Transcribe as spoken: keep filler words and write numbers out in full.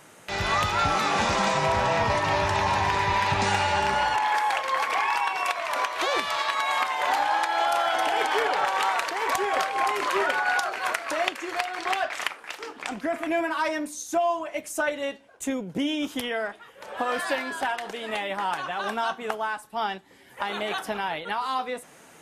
Griffin Newman, I am so excited to be here hosting Saddle Be Nay High. That will not be the last pun I make tonight. Now, obviously,